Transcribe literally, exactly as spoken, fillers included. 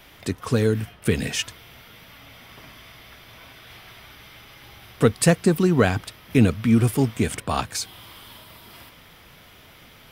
declared finished. Protectively wrapped in a beautiful gift box.